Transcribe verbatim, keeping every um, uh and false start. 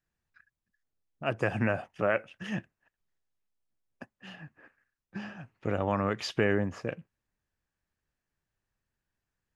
I don't know, but but I want to experience it.